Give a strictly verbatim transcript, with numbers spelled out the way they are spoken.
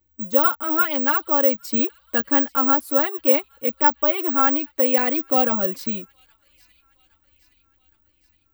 जँ अहाँ एना करैत छी तखन अहाँ स्वयंकेँ एकटा पैघ हानिक तैयारी कऽ रहल छी।